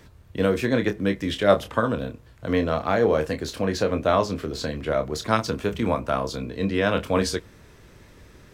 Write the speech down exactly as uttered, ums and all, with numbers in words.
You know, if you're going to get make these jobs permanent, I mean, uh, Iowa, I think, is twenty-seven thousand for the same job. Wisconsin, fifty-one thousand. Indiana, twenty-six.